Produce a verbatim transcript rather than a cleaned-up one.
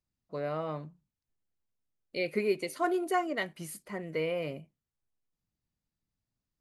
고요. 예, 그게 이제 선인장이랑 비슷한데